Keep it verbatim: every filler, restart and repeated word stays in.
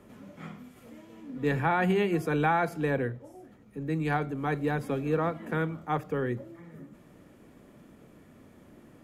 The ha here is a last letter. And then you have the mad ya saghira come after it.